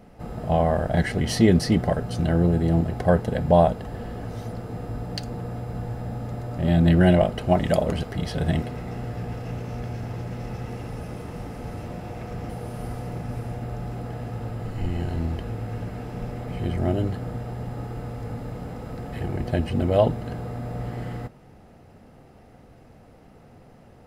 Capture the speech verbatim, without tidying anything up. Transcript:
are actually C N C parts, and they're really the only part that I bought. And they ran about twenty dollars a piece, I think. And she's running. And we tension the belt.